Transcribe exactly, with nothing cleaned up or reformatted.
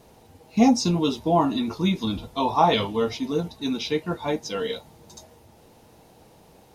Hansen was born in Cleveland, Ohio, where she lived in the Shaker Heights area.